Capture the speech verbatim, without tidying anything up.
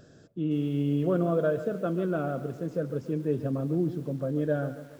Y bueno, agradecer también la presencia del presidente de Yamandú y su compañera